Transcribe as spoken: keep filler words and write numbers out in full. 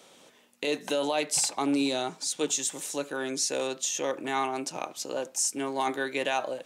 it, the lights on the uh, switches were flickering, so it's short now on top, so that's no longer a good outlet.